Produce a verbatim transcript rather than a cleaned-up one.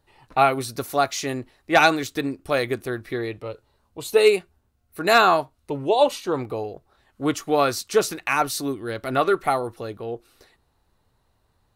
Uh, it was a deflection. The Islanders didn't play a good third period, but we'll stay, for now, the Wahlstrom goal, which was just an absolute rip. Another power play goal.